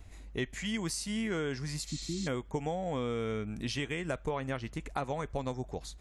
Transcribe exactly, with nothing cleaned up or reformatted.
Et puis aussi, euh, je vous explique euh, comment euh, gérer l'apport énergétique avant et pendant vos courses.